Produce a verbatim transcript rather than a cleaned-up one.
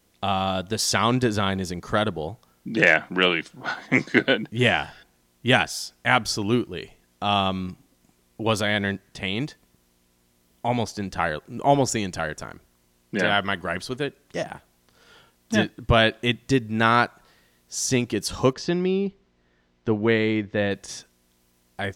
Uh, the sound design is incredible. Yeah, really good. Yeah. Yes, absolutely. Um, was I entertained? Almost entire, almost the entire time. Yeah. Did I have my gripes with it? Yeah. Did, yeah. But it did not sink its hooks in me the way that I